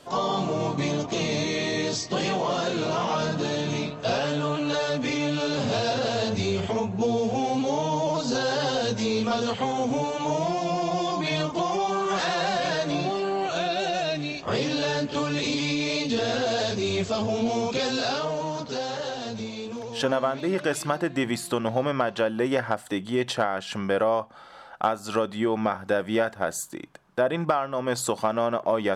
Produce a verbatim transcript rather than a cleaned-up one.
قاموا بالقسط والعدل آل النبي الهادي حبهم زادي مدحهم بالقرآن علة الإيجاد فهم كالأوتاد. شنونده قسمت دویست و نه مجله هفتگی چشم به راه از رادیو مهدویت هستید. در این برنامه سخنان آیت